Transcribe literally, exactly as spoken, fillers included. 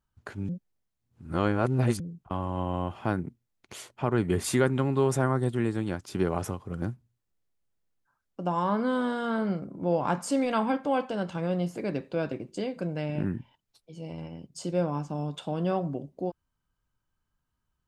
금, 어, 맞나? 음. 어, 한 하루에 몇 시간 정도 사용하게 해줄 예정이야? 집에 와서 그러면? 나는 뭐 아침이랑 활동할 때는 당연히 쓰게 냅둬야 되겠지? 근데 음, 이제 집에 와서 저녁 먹고